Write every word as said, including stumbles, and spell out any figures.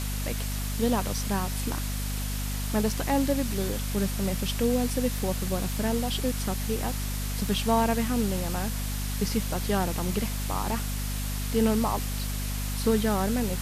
uppväxt. Vi lärde oss rädsla. Men desto äldre vi blir och desto mer förståelse vi får för våra föräldrars utsatthet, så försvarar vi handlingarna i syfte att göra dem greppbara. Det är normalt. Så gör människor.